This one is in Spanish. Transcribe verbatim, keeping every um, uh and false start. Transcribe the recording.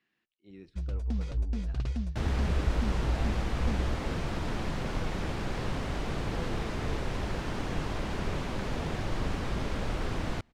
y disfrutar un poco también de la...